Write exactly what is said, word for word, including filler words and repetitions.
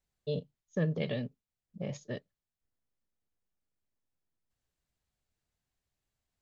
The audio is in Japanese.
に住んでるんです。